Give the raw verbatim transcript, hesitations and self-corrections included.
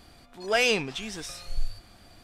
lame. Jesus.